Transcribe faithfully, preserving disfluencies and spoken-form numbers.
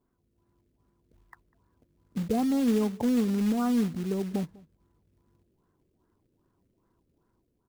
Ìdámẹ́rin ọgọ́rùn-ún ní márùndínlọ́gbọ̀n.